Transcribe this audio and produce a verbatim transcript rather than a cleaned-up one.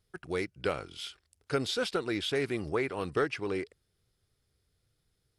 weight does. Consistently saving weight on virtually